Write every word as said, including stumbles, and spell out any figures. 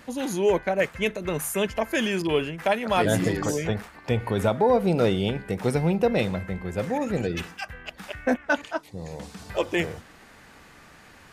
O Zuzu, a carequinha tá dançante, tá feliz hoje, hein? Tá animado é, esse tem, Zuzu, tem, tem coisa boa vindo aí, hein? Tem coisa ruim também, mas tem coisa boa vindo aí. Oh, Eu tenho...